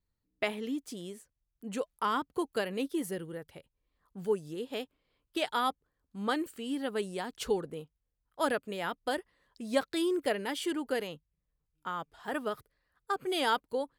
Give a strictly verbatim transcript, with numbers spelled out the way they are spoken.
پہلی چیز جو آپ کو کرنے کی ضرورت ہے وہ یہ ہے کہ آپ منفی رویہ چھوڑ دیں اور اپنے آپ پر یقین کرنا شروع کریں۔ آپ ہر وقت اپنے آپ کو